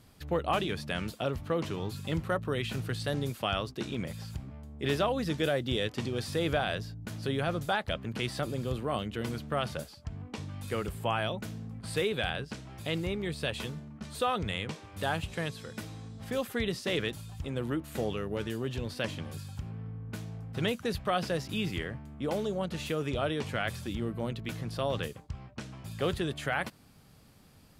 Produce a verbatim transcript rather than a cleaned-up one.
Export audio stems out of Pro Tools in preparation for sending files to Emix. It is always a good idea to do a save as, so you have a backup in case something goes wrong during this process. Go to File, Save As, and name your session Song Name dash Transfer. Feel free to save it in the root folder where the original session is. To make this process easier, you only want to show the audio tracks that you are going to be consolidating. Go to the track